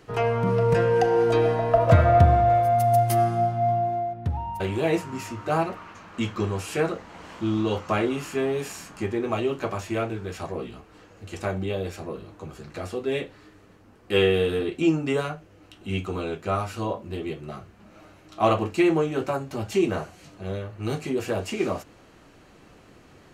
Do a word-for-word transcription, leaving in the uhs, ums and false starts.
La idea es visitar y conocer los países que tienen mayor capacidad de desarrollo, que están en vía de desarrollo, como es el caso de eh, India y como en el caso de Vietnam. Ahora, ¿por qué hemos ido tanto a China? Eh, no es que yo sea chino.